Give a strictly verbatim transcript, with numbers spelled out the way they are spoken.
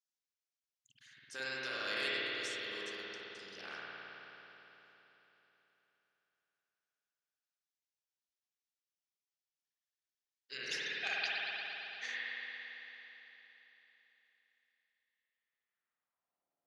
真的，因为你们的水位真的很低啊。嗯。